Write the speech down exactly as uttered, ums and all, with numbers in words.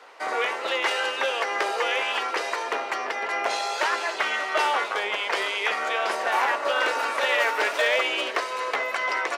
Quickly look away. Like a newborn baby, it just happens every day.